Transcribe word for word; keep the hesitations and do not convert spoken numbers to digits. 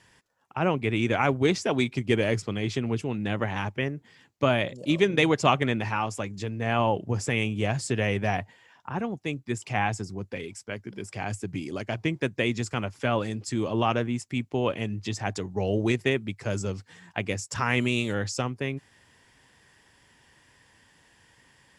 I don't get it either. I wish that we could get an explanation, which will never happen. But no. even they were talking in the house, like Janelle was saying yesterday that I don't think this cast is what they expected this cast to be. Like, I think that they just kind of fell into a lot of these people and just had to roll with it because of, I guess, timing or something.